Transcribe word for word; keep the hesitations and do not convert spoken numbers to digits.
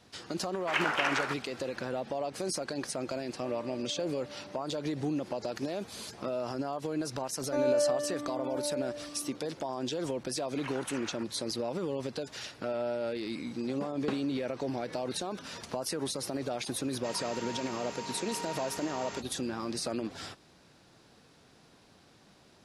Ընդհանուր առմամբ պահանջագրի կետերը կհրապարակվեն, սակայն կցանկանայի ընդհանուր առմամբ նշել, որ պահանջագրի բուն նպատակն է հնարավորինս բարձրաձայնել այս հարցը եւ կառավարությանը ստիպել պահանջել, որպեսզի ավելի գործուն միջամտությամբ զբաղվի, որովհետեւ նոյեմբերի ինը երակոմ հայտարարությամբ բացի Ռուսաստանի Դաշնությունից, բացի Ադրբեջանի Հանրապետությունից, նաեւ Հայաստանի Հանրապետությունն է հանդիսանում